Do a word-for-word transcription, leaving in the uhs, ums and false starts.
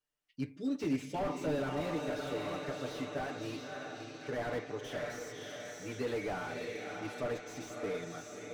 I punti di forza dell'America sono la capacità di creare processi, di delegare, di fare sistema,